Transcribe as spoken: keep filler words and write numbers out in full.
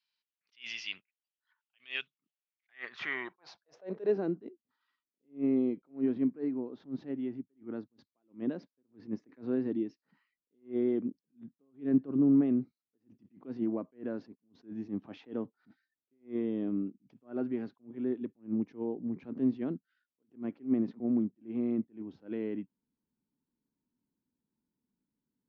Sí, sí, sí. Ahí medio, eh, sí, pues está interesante. Eh, como yo siempre digo, son series y películas pues palomeras, pero pues en este caso de series, eh, todo gira en torno a un men, pues el típico así guaperas, eh, como ustedes dicen, fachero, que, mm, que todas las viejas como que le, le ponen mucho, mucha atención, por el tema de que el men es como muy inteligente, le gusta leer y